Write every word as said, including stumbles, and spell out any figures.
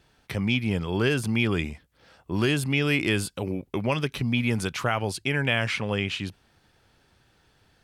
comedian Liz Miele. Liz Miele is one of the comedians that travels internationally. She's